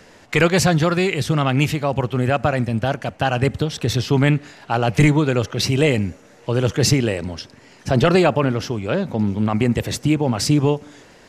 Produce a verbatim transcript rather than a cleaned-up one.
Creo que Sant Jordi es una magnífica oportunidad para intentar captar adeptos que se sumen a la tribu de los que sí leen o de los que sí leemos. Sant Jordi ya pone lo suyo, ¿eh? Con un ambiente festivo, masivo.